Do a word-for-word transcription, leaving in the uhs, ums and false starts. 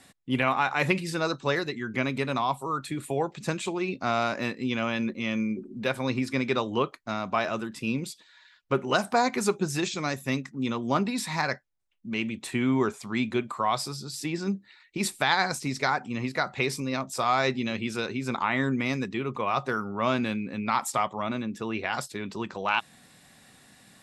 you know, I, I think he's another player that you're going to get an offer or two for potentially, uh, and, you know, and, and definitely he's going to get a look uh, by other teams. But left back is a position, I think, you know, Lundy's had a, maybe two or three good crosses this season. He's fast. He's got, you know, he's got pace on the outside. You know, he's a, he's an Iron Man. The dude will go out there and run and, and not stop running until he has to, until he collapses.